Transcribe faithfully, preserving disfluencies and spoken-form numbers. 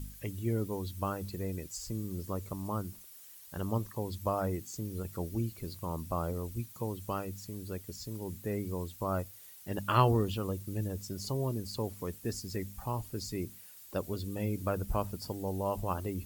a year goes by today and it seems like a month, and a month goes by, it seems like a week has gone by, or a week goes by, it seems like a single day goes by, and hours are like minutes, and so on and so forth. This is a prophecy that was made by the Prophet sallallahu alaihi